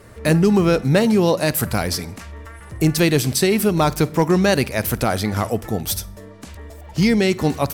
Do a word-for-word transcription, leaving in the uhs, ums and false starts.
en noemen we manual advertising. In tweeduizend zeven maakte programmatic advertising haar opkomst. Hiermee kon